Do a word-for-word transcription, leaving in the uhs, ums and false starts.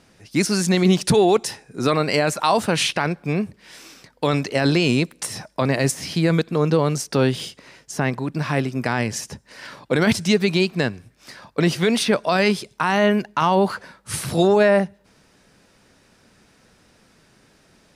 Jesus ist nämlich nicht tot, sondern er ist auferstanden und er lebt und er ist hier mitten unter uns durch seinen guten Heiligen Geist. Und er möchte dir begegnen. Und ich wünsche euch allen auch frohe